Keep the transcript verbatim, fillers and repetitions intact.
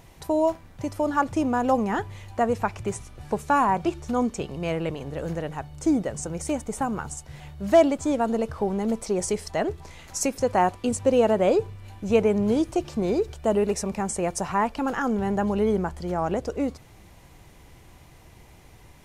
två till två och en halv timme långa där vi faktiskt får färdigt någonting mer eller mindre under den här tiden som vi ses tillsammans. Väldigt givande lektioner med tre syften. Syftet är att inspirera dig, ge dig en ny teknik där du liksom kan se att så här kan man använda målerimaterialet och ut